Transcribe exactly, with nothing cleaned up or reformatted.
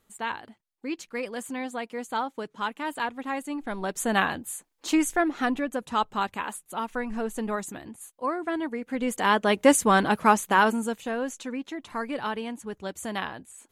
Instead, reach great listeners like yourself with podcast advertising from Libsyn Ads. Choose from hundreds of top podcasts offering host endorsements, or run a reproduced ad like this one across thousands of shows to reach your target audience with Libsyn Ads.